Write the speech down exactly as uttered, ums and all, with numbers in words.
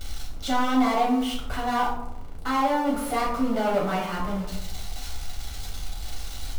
John, Adam should come out. I don't exactly know what might happen.